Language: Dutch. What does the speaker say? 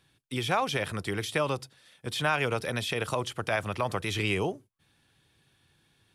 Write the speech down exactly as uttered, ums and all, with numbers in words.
Je zou zeggen natuurlijk, stel dat het scenario dat N S C de grootste partij van het land wordt is reëel.